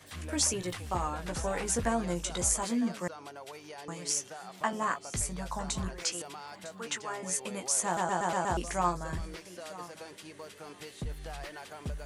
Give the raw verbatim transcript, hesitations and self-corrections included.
proceeded far before Isabel noted a sudden break, a lapse in her continuity, which was in itself a drama.